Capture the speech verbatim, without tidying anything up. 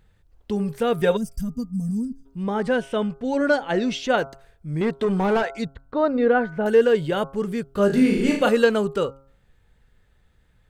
तुमचा व्यवस्थापक म्हणून माझ्या संपूर्ण आयुष्यात मी तुम्हाला इतकं निराश झालेलं यापूर्वी कधीही पाहिलं नव्हतं.